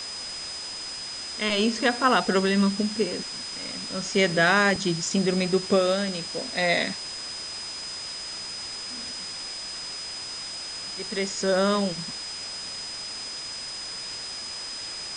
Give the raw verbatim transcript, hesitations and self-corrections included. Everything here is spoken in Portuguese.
É isso que eu ia falar, problema com peso. É, ansiedade, síndrome do pânico, é, depressão.